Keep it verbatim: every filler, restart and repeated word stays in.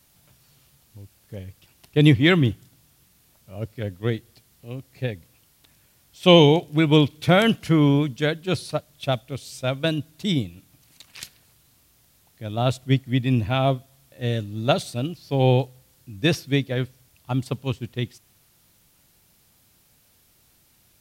Okay. Can you hear me? Okay, great. Okay. So we will turn to Judges chapter seventeen. Okay, last week we didn't have a lesson, so this week I've, I'm supposed to take